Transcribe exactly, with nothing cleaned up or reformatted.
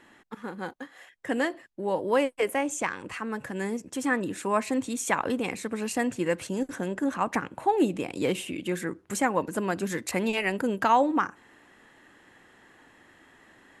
可能我我也在想，他们可能就像你说，身体小一点，是不是身体的平衡更好掌控一点？也许就是不像我们这么就是成年人更高嘛。